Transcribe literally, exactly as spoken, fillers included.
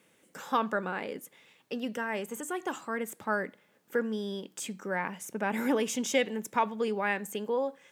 compromise. And you guys, this is like the hardest part for me to grasp about a relationship, and that's probably why I'm single,